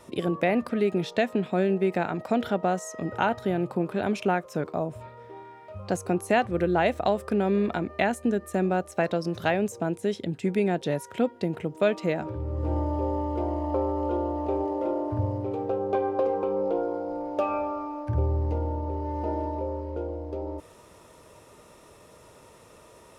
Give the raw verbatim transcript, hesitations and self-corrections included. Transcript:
ihren Bandkollegen Steffen Hollenweger am Kontrabass und Adrian Kunkel am Schlagzeug auf. Das Konzert wurde live aufgenommen am ersten Dezember zweitausenddreiundzwanzig im Tübinger Jazzclub, dem Club Voltaire.